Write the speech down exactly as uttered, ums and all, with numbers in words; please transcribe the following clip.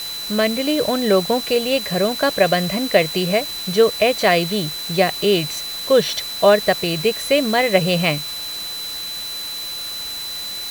मंडली उन लोगों के लिए घरों का प्रबंधन करती है जो एच आई वी या एड्स, कुष्ठ और तपेदिक से मर रहे हैं।